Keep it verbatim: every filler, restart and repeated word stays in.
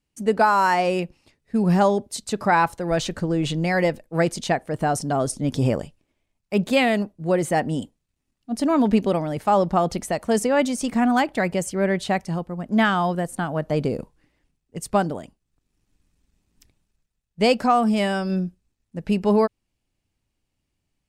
the guy who helped to craft the Russia collusion narrative, writes a check for one thousand dollars to Nikki Haley. Again, what does that mean? Well, to normal people who don't really follow politics that closely. Oh, I just, he kind of liked her. I guess he wrote her a check to help her win. No, that's not what they do. It's bundling. They call him, the people who are